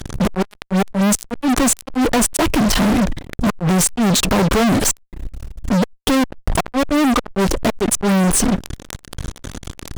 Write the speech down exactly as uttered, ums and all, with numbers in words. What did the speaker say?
When we sailed the sea a second time, we were besieged by Brennus. They gave all their gold as its ransom.